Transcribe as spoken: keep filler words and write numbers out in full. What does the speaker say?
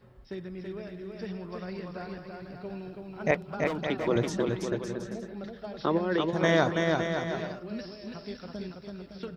একদম ঠিক বলেছেন। আমার এখানে